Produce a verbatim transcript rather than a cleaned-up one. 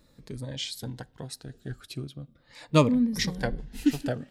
Ти знаєш, це не так просто, як я хотілося б. Добре, ну, що в тебе? Що в тебе?